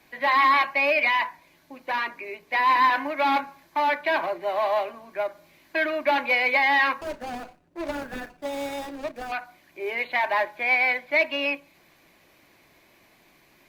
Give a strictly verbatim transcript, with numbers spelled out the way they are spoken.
Zápére, után küldtem, uram, ha csak hazaludom, rúdom jöjjön oda, uram, veszél oda, és a beszél szegény.